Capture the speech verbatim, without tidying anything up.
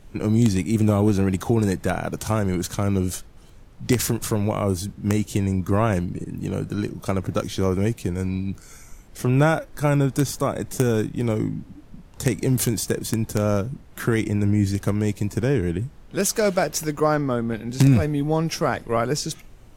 no music, even though I wasn't really calling it that at the time. It was kind of different from what I was making in grime, you know, the little kind of production I was making. And from that kind of just started to, you know, take infant steps into creating the music I'm making today, really. Let's go back to the grime moment and just mm. play me one track, right? Let's just